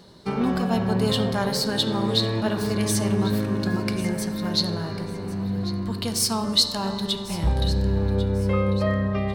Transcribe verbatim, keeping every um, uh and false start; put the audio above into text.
Nunca vai poder juntar as suas mãos para oferecer uma fruta a uma criança flagelada, porque é só uma estátua de pedra.